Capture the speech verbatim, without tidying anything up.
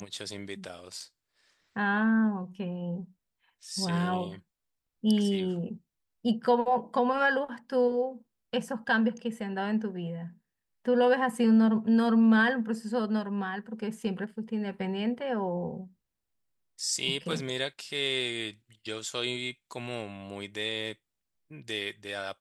muchos invitados. Ah, ok. Sí, Wow. sí. ¿Y, y cómo, cómo evalúas tú esos cambios que se han dado en tu vida? ¿Tú lo ves así un nor- normal, un proceso normal porque siempre fuiste independiente o, o Sí, pues qué? mira que yo soy como muy de, de, de adaptarme